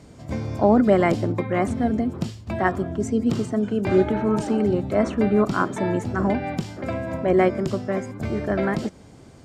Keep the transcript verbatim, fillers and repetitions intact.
और bell icon को press कर दें ताकि किसी भी किस्म की ब्यूटीफुल सी लेटेस्ट वीडियो आपसे मिस ना हो। बेल आइकन को प्रेस करना